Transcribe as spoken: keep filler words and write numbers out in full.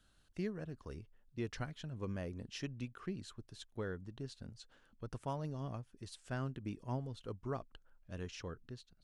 Theoretically, the attraction of a magnet should decrease with the square of the distance, but the falling off is found to be almost abrupt at a short distance.